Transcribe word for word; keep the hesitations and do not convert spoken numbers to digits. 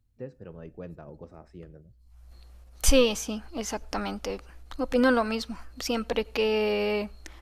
pero me doy cuenta o cosas así, ¿entendés? Sí, sí, exactamente. Opino lo mismo. Siempre que